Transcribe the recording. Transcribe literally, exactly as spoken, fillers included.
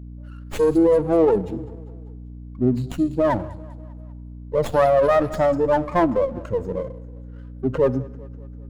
So they avoid you. They just keep going. That's why a lot of times they don't come back because of that. Because